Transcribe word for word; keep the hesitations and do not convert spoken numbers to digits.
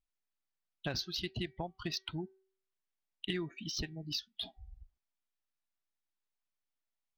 La société Banpresto est officiellement dissoute.